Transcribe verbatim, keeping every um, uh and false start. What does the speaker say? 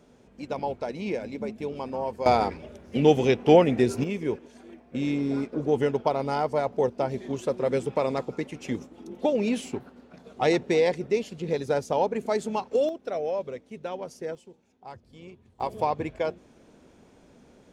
e da Maltaria, ali vai ter uma nova, um novo retorno em desnível e o governo do Paraná vai aportar recursos através do Paraná Competitivo. Com isso, a E P R deixa de realizar essa obra e faz uma outra obra que dá o acesso aqui à fábrica